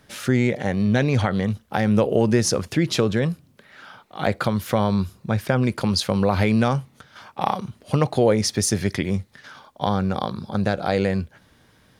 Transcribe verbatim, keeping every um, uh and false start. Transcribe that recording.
Free and Nani Harman. I am the oldest of three children. I come from, my family comes from Lahaina, um, Honokoi specifically, on um, on that island.